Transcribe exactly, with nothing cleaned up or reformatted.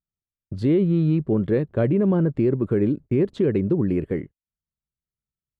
JEE போன்ற கடினமான தேர்வுகளில் தேர்ச்சி அடைந்து உள்ளீர்கள்.